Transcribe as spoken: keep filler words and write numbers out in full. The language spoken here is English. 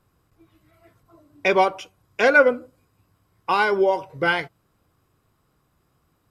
About eleven I walked back